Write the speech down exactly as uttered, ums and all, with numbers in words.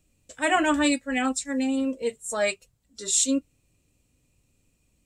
I don't know how you pronounce her name. It's like Deshinka.